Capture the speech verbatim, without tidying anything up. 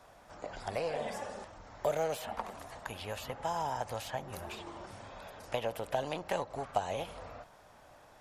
Jaleo. Horroroso. Que yo sepa, dos años. Pero totalmente ocupa, ¿eh?